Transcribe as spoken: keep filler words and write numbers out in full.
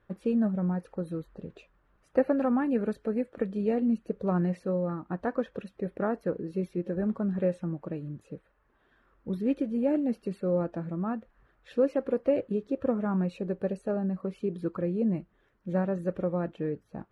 інформаційну громадську зустріч. Стефан Романів розповів про діяльність і плани ес о а, а також про співпрацю зі Світовим конгресом українців. У звіті діяльності ес о а та громад йшлося про те, які програми щодо переселених осіб з України зараз запроваджуються,